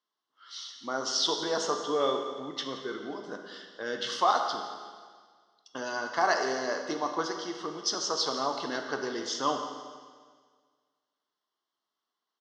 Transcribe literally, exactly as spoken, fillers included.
Mas sobre essa tua última pergunta, é, de fato, é, cara, é, tem uma coisa que foi muito sensacional, que na época da eleição,